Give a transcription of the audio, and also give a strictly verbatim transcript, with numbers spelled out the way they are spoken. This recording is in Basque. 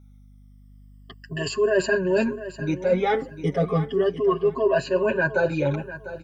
Gezurra esan nuen gitarian eta konturatu orduko bazegoen atarian.